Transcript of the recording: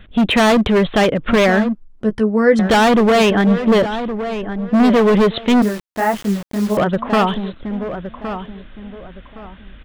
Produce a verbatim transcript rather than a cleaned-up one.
He tried to recite a prayer, but the words died away on his lips. Neither would his fingers fashion the symbol of a cross.